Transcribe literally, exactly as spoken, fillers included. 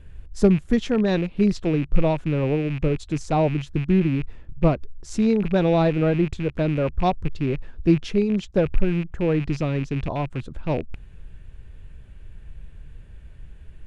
Some fishermen hastily put off in their little boats to salvage the booty, but, seeing men alive and ready to defend their property, they changed their predatory designs into offers of help.